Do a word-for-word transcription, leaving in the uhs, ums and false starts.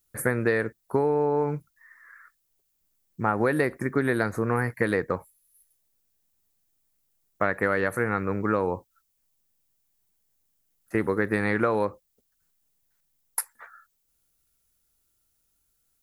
defender con mago eléctrico y le lanzo unos esqueletos para que vaya frenando un globo. Sí, porque tiene globo.